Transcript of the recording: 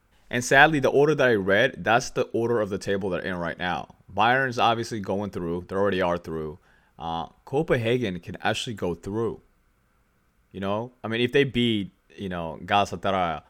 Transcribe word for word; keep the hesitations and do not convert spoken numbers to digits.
And sadly, the order that I read, that's the order of the table they're in right now. Bayern's obviously going through. They already are through. Uh, Copenhagen can actually go through. You know, I mean, if they beat, you know, Galatasaray